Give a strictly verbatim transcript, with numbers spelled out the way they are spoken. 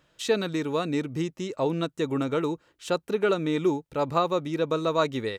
ಮನುಷ್ಯನಲ್ಲಿರುವ ನಿರ್ಭೀತಿ ಔನ್ನತ್ಯ ಗುಣಗಳು ಶತೃಗಳ ಮೇಲೂ ಪ್ರಭಾವ ಬೀರಬಲ್ಲವಾಗಿವೆ.